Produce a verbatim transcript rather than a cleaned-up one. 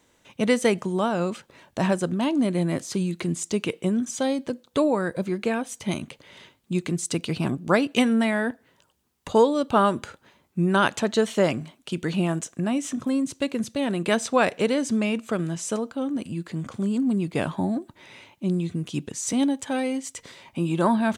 It is a glove that has a magnet in it so you can stick it inside the door of your gas tank. You can stick your hand right in there, pull the pump, not touch a thing. Keep your hands nice and clean, spick and span. And guess what? It is made from the silicone that you can clean when you get home, and you can keep it sanitized, and you don't have